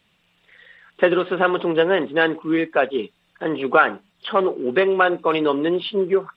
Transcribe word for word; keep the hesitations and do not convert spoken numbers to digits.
테드로스 사무총장은 지난 구일까지 한 주간 천오백만 건이 넘는 신규